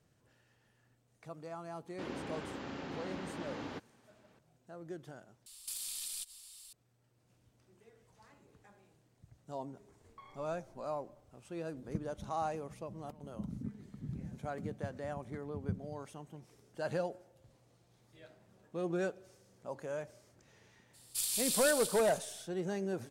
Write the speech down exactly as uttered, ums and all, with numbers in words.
Come down out there and start playing in the snow. Have a good time. Very quiet. I mean. No, I'm not. All right. Well, I'll see how maybe that's high or something. I don't know. Yeah. Try to get that down here a little bit more or something. Does that help? Yeah. A little bit? Okay. Any prayer requests? Anything that